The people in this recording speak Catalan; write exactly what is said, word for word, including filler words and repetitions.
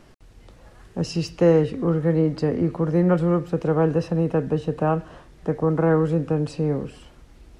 Assisteix, organitza i coordina els grups de treball de sanitat vegetal de conreus intensius.